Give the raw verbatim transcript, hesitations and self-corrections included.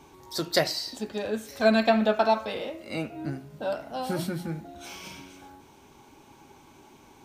Sukses. Sukses, karena kamu dapat H P. Mm. Uh, uh.